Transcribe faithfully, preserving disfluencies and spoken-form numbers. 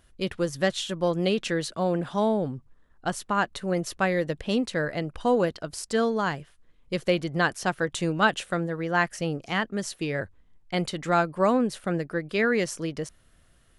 It was vegetable nature's own home, a spot to inspire the painter and poet of still life, if they did not suffer too much from the relaxing atmosphere, and to draw groans from the gregariously dis-